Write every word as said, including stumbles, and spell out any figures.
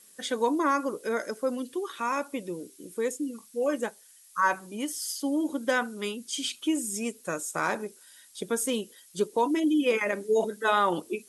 Chegou magro, eu eu foi muito rápido, foi, assim, uma coisa absurdamente esquisita, sabe. Tipo assim, de como ele era gordão e